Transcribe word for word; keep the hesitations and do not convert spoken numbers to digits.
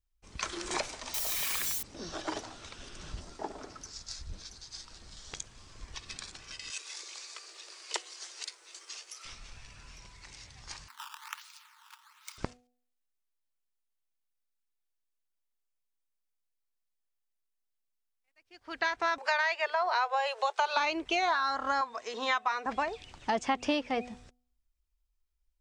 खुटा तो अब गड़ाई गेलो, अब बोतल लाइन के और यहाँ बांधबै। अच्छा ठीक है तो।